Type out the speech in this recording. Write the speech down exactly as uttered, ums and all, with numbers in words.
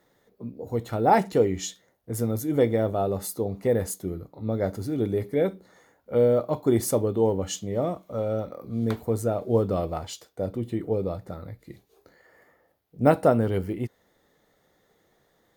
hogyha látja is ezen az üvegelválasztón keresztül magát az ürüléket, akkor is szabad olvasnia, méghozzá oldalvást, tehát úgy, hogy oldalt áll neki. Natan rövi